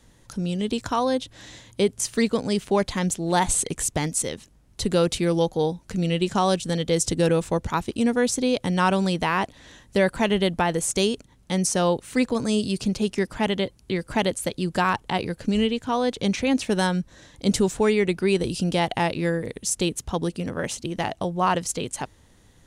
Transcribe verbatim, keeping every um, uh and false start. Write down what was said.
community college, it's frequently four times less expensive to go to your local community college than it is to go to a for-profit university. And not only that, they're accredited by the state. And so frequently you can take your credit, your credits that you got at your community college and transfer them into a four-year degree that you can get at your state's public university that a lot of states have.